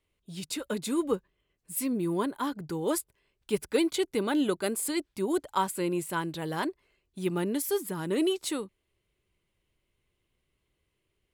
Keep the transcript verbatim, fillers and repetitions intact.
یہ چھ عجوبہ ز میون اکھ دوست کتھ کٔنۍ چھ تمن لوٗکن سۭتۍ تیوٗت آسانی سان رلان یمن نہٕ سہ زانٲنی چھ۔